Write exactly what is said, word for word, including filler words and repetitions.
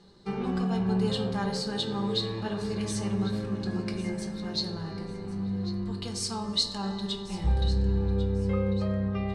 Nunca vai poder juntar as suas mãos para oferecer uma fruta a uma criança flagelada, porque é só um estado de pedra.